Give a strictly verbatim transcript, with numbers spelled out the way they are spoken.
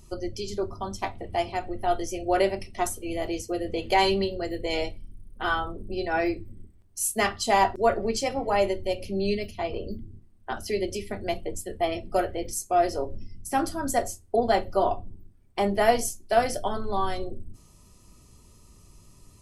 or the digital contact that they have with others in whatever capacity that is, whether they're gaming, whether they're, um, you know, Snapchat, what, whichever way that they're communicating uh, through the different methods that they've got at their disposal. Sometimes that's all they've got. And those those online